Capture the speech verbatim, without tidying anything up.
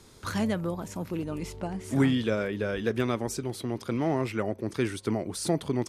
prêt d'abord à s'envoler dans l'espace. Oui, hein. il, a, il, a, il a bien avancé dans son entraînement. Hein. Je l'ai rencontré justement au centre d'entraînement